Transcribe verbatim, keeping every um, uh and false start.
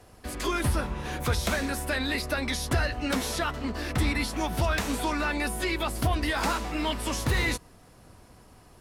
Größe, verschwendest dein Licht an Gestalten im Schatten, die dich nur wollten, solange sie was von dir hatten. Und so steh ich